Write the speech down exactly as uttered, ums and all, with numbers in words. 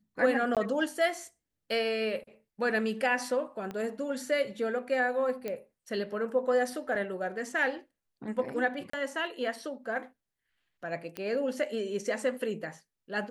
¿Cuál es la Bueno, no, diferencia? dulces. eh, bueno, en mi caso, cuando es dulce, yo lo que hago es que se le pone un poco de azúcar en lugar de sal, un poco, Ok. una pizca de sal y azúcar para que quede dulce y, y se hacen fritas. Las